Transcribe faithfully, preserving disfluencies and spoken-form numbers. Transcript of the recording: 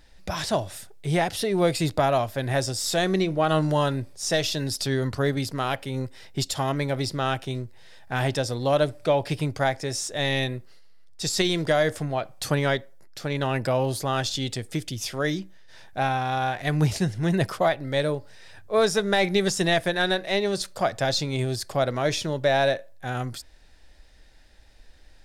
butt off. He absolutely works his butt off and has a, so many one-on-one sessions to improve his marking, his timing of his marking. Uh, he does a lot of goal kicking practice, and to see him go from what twenty-eight, twenty-nine goals last year to fifty-three uh, and win, win the Crichton medal was a magnificent effort, and, and it was quite touching. He was quite emotional about it. Um,